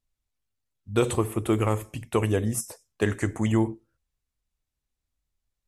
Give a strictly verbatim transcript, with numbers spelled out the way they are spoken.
D'autres photographes pictorialistes, tels que Pouillot.